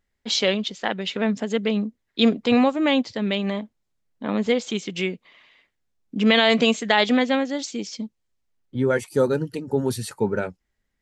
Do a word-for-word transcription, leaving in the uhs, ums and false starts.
relaxante, sabe? Acho que vai me fazer bem. E tem um movimento também, né? É um exercício de, de menor intensidade, mas é um exercício. E eu acho que yoga não tem como você se cobrar.